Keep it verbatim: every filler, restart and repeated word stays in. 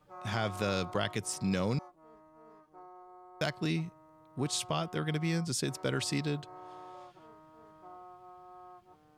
have the brackets known exactly which spot they're going to be in to say it's better seated.